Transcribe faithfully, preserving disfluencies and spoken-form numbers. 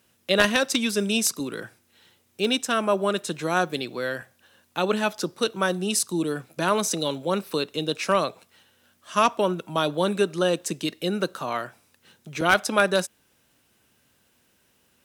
And I had to use a knee scooter. Anytime I wanted to drive anywhere, I would have to put my knee scooter balancing on one foot in the trunk, hop on my one good leg to get in the car, drive to my destination,